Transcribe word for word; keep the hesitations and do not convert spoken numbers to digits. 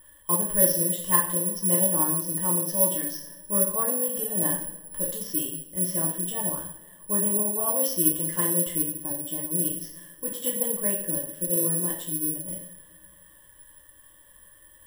All the prisoners, captains, men-at-arms, and common soldiers were accordingly given up, put to sea, and sailed for Genoa, where they were well received and kindly treated by the Genoese, which did them great good, for they were much in need of it.